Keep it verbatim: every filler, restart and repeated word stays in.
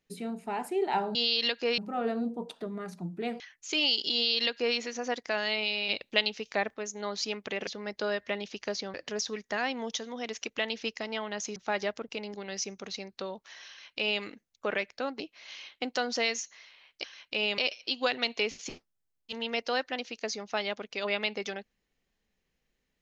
solución fácil a un Y lo que problema un poquito más complejo. Sí, y lo que dices acerca de planificar, pues no siempre su método de planificación resulta. Hay muchas mujeres que planifican y aún así falla porque ninguno es cien por ciento em, correcto. ¿Di? Entonces, em, eh, igualmente, si si mi método de planificación falla, porque obviamente yo no